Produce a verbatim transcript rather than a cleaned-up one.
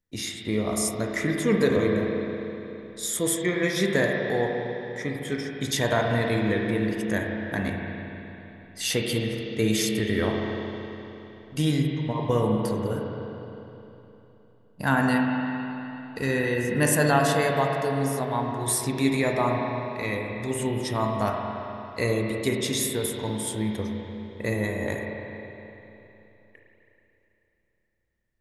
işliyor aslında. Kültür de öyle. Sosyoloji de o kültür içerenleriyle birlikte hani şekil değiştiriyor. Dil buna bağıntılı. Yani e, mesela şeye baktığımız zaman bu Sibirya'dan e, buzul çağında e, bir geçiş söz konusuydu. E,